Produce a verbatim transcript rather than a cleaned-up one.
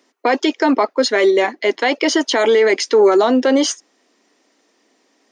Vatikan pakkus välja, et väikese Charlie võiks tuua Londonist